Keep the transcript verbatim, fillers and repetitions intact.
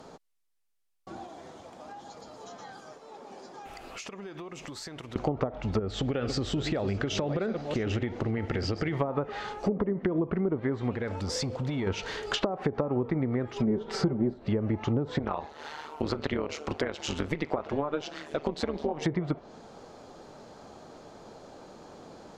Os trabalhadores do Centro de Contacto da Segurança Social em Castelo Branco, que é gerido por uma empresa privada, cumprem pela primeira vez uma greve de cinco dias, que está a afetar o atendimento neste serviço de âmbito nacional. Os anteriores protestos de vinte e quatro horas aconteceram com o objetivo de